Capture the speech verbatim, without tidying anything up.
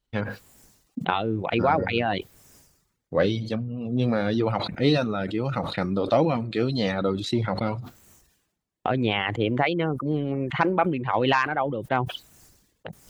Ha. Ừ, quậy quá À. quậy ơi. Quậy trong nhưng mà vô học ý anh là kiểu học hành đồ tốt không, kiểu nhà đồ siêng học không? Ở nhà thì em thấy nó cũng thánh bấm điện thoại la nó đâu được đâu.